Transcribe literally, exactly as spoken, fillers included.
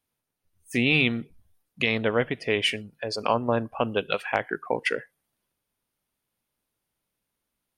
Zeem gained a reputation as an online pundit of hacker culture.